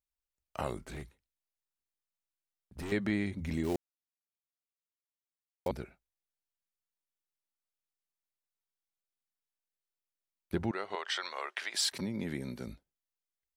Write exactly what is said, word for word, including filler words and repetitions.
Aldrig. Debi glioder. Det borde ha hörts en mörk viskning i vinden.